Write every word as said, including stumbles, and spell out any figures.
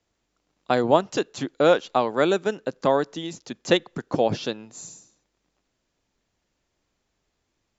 I wanted to urge our relevant authorities to take precautions